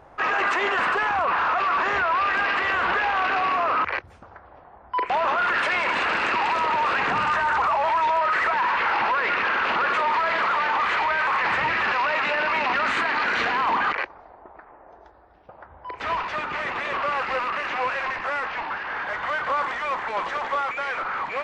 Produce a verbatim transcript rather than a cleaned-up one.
nineteen is down! I'm up here! one nineteen is down! Over! All one hundred teams! Two Bravos in contact with Overlord Track! Great! Retrograde and Franklin Square will continue to delay the enemy in your sectors. Out! two two K P advised we have a visual enemy parachute at Grid Papa Uniform two five niner.